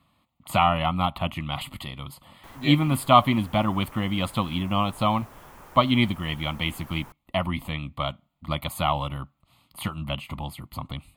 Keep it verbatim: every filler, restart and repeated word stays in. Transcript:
sorry, I'm not touching mashed potatoes. Yeah. Even the stuffing is better with gravy. I'll still eat it on its own, but you need the gravy on basically everything but like a salad or certain vegetables or something.